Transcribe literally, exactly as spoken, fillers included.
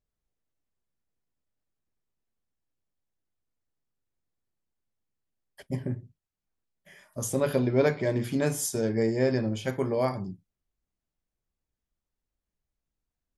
اصل انا خلي بالك يعني في ناس جايه لي، انا مش هاكل لوحدي.